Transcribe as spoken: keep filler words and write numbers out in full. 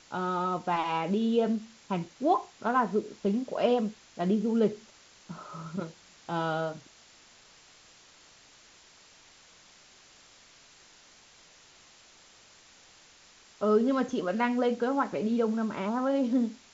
ờ, và đi um, Hàn Quốc, đó là dự tính của em là đi du lịch. Ờ, ừ nhưng mà chị vẫn đang lên kế hoạch để đi Đông Nam Á với